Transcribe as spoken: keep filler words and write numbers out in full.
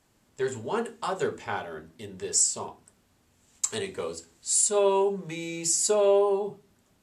There's one other pattern in this song, and it goes, so, mi, so.